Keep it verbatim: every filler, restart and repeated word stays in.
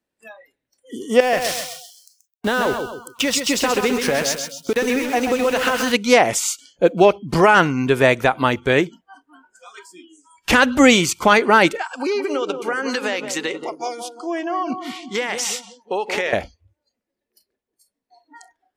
Yeah. Now, just, just out of interest, could any, anybody want to hazard a guess at what brand of egg that might be? Cadbury's, quite right. We even know the brand of eggs at it. What's going on? Yes. Okay.